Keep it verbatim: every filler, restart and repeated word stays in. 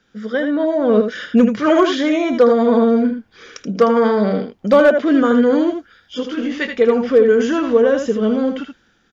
vraiment euh, nous plonger dans, dans, dans la peau de Manon, surtout du fait qu'elle emploie le jeu, voilà, c'est vraiment tout,